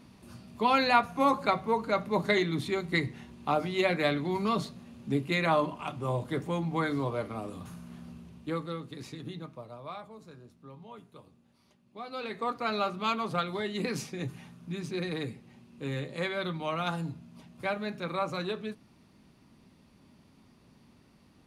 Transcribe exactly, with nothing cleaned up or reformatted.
con la poca, poca, poca ilusión que había de algunos de que, era, no, que fue un buen gobernador. Yo creo que se vino para abajo, se desplomó y todo. Cuando le cortan las manos al güey ese, dice eh, Eber Morán, Carmen Terraza, yo pienso